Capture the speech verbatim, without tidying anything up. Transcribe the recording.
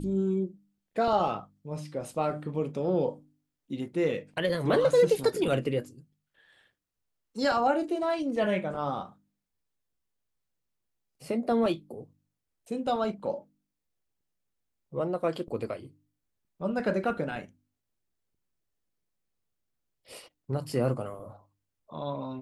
クか、もしくはスパークボルトを入れて、あれ、なんか真ん中だけふたつに割れてるやつ？いや、割れてないんじゃないかな。先端はいっこ？先端はいっこ。真ん中は結構でかい？真ん中でかくない。ナッツあるかな？ああ。